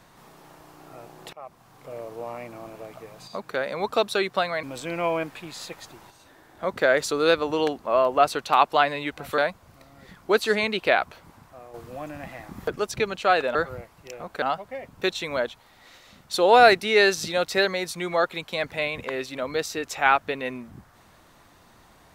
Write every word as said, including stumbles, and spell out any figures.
uh, top uh, line on it, I guess. Okay, and what clubs are you playing right now? Mizuno M P sixties. Okay, so they have a little uh, lesser top line than you prefer. Uh, What's your handicap? Uh, one and a half. Let's give them a try then. Correct, yeah. Okay. Okay. Pitching wedge. So all the idea is, you know, TaylorMade's new marketing campaign is, you know, miss hits happen, and